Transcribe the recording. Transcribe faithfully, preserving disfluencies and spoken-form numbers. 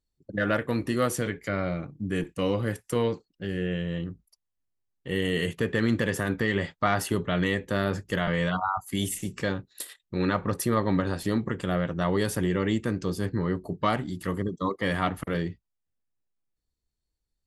Quería hablar contigo acerca de todos estos, eh, eh, este tema interesante del espacio, planetas, gravedad, física, en una próxima conversación, porque la verdad voy a salir ahorita, entonces me voy a ocupar y creo que te tengo que dejar, Freddy.